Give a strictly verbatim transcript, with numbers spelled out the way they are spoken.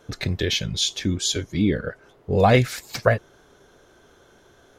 conditions to severe, life-threatening